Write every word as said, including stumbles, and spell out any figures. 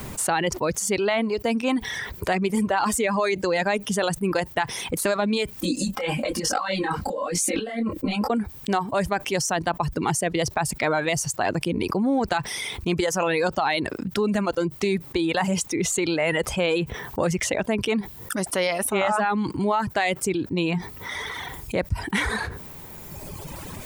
saan, että voit sä silleen jotenkin, tai miten tämä asia hoituu ja kaikki sellaista, niin kuin, että, että se voi vaan miettiä itse, että jos aina kun olisi silleen, niin kuin, no olisi vaikka jossain tapahtumassa ja pitäisi päästä käymään vessasta tai jotakin niin kuin muuta, niin pitäisi olla jotain tuntematon tyyppiä lähestyä silleen, että hei, voisitko se jotenkin voisitko jeesaa? jeesaa mua, tai että sille, niin, jep.